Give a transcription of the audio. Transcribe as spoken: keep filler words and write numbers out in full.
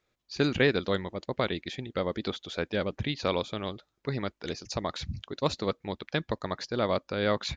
Sel reedel toimuvad vabariigi sünnipäevapidustused jäävad Riisalo sõnul põhimõtteliselt samaks, kuid vastuvõtt muutub tempokamaks televaataja jaoks.